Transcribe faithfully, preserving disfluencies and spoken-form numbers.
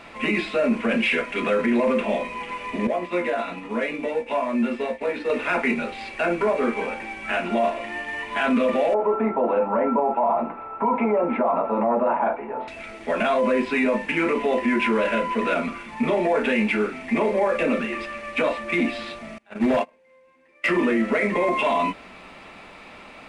Peace and friendship to their beloved home. Once again, Rainbow Pond is a place of happiness and brotherhood and love. And of all the people in Rainbow Pond, Pookie and Jonathan are the happiest. For now they see a beautiful future ahead for them. No more danger, no more enemies, just peace and love. Truly, Rainbow Pond